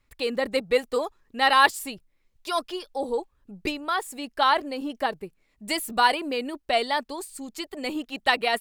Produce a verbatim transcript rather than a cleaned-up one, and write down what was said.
ਕੇਂਦਰ ਦੇ ਬਿੱਲ ਤੋਂ ਨਾਰਾਜ਼ ਸੀ ਕਿਉਂਕਿ ਉਹ ਬੀਮਾ ਸਵੀਕਾਰ ਨਹੀਂ ਕਰਦੇ ਜਿਸ ਬਾਰੇ ਮੈਨੂੰ ਪਹਿਲਾਂ ਤੋਂ ਸੂਚਿਤ ਨਹੀਂ ਕੀਤਾ ਗਿਆ ਸੀ।